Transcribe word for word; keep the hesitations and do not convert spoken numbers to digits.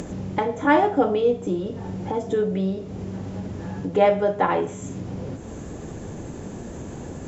entire community has to be galvanized